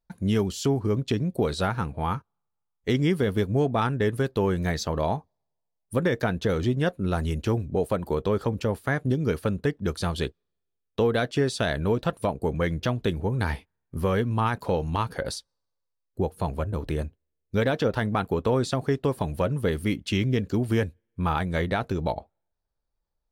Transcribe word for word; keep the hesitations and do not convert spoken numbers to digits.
nhiều xu hướng chính của giá hàng hóa. Ý nghĩ về việc mua bán đến với tôi ngay sau đó. Vấn đề cản trở duy nhất là nhìn chung, bộ phận của tôi không cho phép những người phân tích được giao dịch. Tôi đã chia sẻ nỗi thất vọng của mình trong tình huống này với Michael Marcus. Cuộc phỏng vấn đầu tiên, người đã trở thành bạn của tôi sau khi tôi phỏng vấn về vị trí nghiên cứu viên mà anh ấy đã từ bỏ.